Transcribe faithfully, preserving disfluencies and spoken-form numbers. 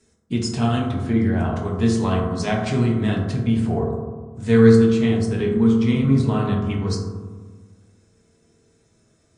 It's time to figure out what this light was actually meant to be for. There is the chance that it was Jamie's line and he was